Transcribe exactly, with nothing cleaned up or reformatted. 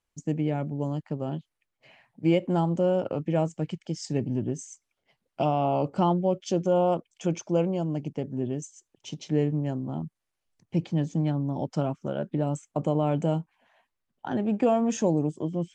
Bize bir yer bulana kadar. Vietnam'da e, biraz vakit geçirebiliriz. Aa, Kamboçya'da çocukların yanına gidebiliriz. Çiçilerin yanına, Pekinöz'ün yanına, o taraflara. Biraz adalarda hani bir görmüş oluruz. Uzun